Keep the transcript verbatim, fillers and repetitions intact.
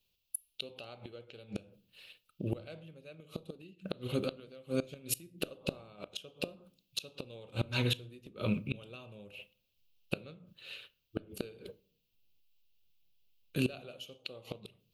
تقعد تعبي بقى الكلام ده. وقبل ما تعمل الخطوه دي، قبل قبل ما تعمل الخطوه دي عشان نسيت، تقطع شطه. شطه نار اهم حاجه، الشطه دي تبقى مولعه نار. تمام. بت... لا لا، شطه خضراء.